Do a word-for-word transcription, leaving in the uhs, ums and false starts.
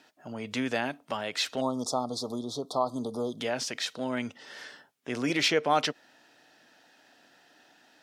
And we do that by exploring the topics of leadership, talking to great guests, exploring the leadership entrepreneur.